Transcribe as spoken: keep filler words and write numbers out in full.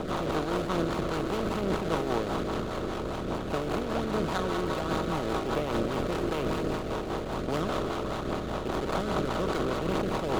Well, it's because in the book of Leviticus